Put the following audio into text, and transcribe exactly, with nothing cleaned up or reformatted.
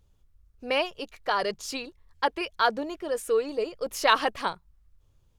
ਮੈਂ ਇੱਕ ਕਾਰਜਸ਼ੀਲ ਅਤੇ ਆਧੁਨਿਕ ਰਸੋਈ ਲਈ ਉਤਸ਼ਾਹਿਤ ਹਾਂ।